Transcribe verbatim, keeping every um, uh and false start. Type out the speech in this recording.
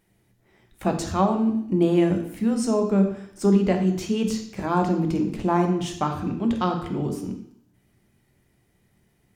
Vertrauen, Nähe, Fürsorge, Solidarität gerade mit den Kleinen, Schwachen und Arglosen.